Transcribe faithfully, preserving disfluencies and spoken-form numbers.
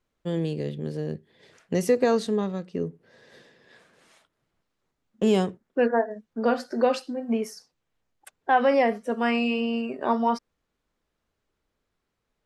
amigas, mas eh, nem sei o que ela chamava aquilo. Yeah. Pois olha, gosto, gosto muito disso. Amanhã também almoço